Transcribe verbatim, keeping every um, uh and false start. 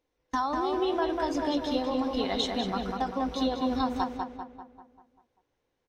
ތަޢުލީމީ މަރުކަޒުގައި ކިޔެވުމަކީ ރަށުގެ މަކުތަބުން ކިޔެވުން ހާ ފަ